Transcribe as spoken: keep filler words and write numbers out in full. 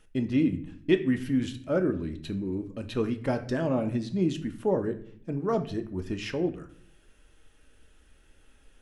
Indeed, it refused utterly to move until he got down on his knees before it and rubbed it with his shoulder.